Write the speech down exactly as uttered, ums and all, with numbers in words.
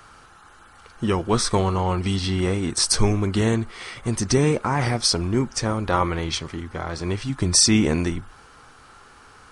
Yo, what's going on, V G A? It's Toom again, and today I have some Nuketown domination for you guys. And if you can see in the